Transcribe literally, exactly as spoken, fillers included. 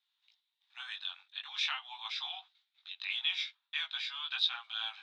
Röviden, egy újságolvasó, mint én is, értesül december